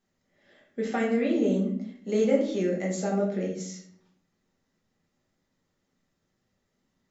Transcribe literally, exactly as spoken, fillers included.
Refinery Lane, Leyden Hill and Summer Place.